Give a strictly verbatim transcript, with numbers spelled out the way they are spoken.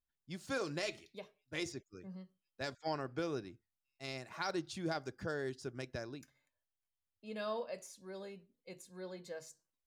you feel naked. Yeah. Basically, mm-hmm. that vulnerability. And how did you have the courage to make that leap? You know, it's really, it's really just